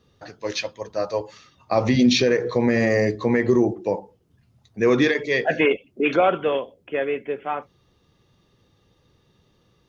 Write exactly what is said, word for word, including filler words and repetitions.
che poi ci ha portato a vincere come, come gruppo. Devo dire che... Ricordo che avete fatto